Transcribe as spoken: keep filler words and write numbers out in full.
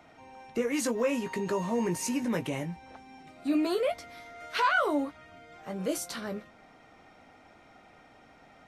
There is a way you can go home and see them again. You mean it? How? And this time,